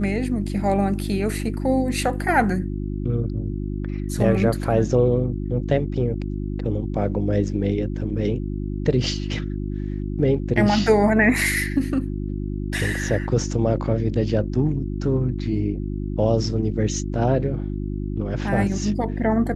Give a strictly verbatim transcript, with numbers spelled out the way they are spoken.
mesmo que rolam aqui, eu fico chocada. Uhum. Sou É, já muito fã. faz um, um tempinho que eu não pago mais meia também. Triste, bem É uma triste. dor, né? Tem que se acostumar com a vida de adulto, de pós-universitário. Não é Ai, eu não fácil. tô pronta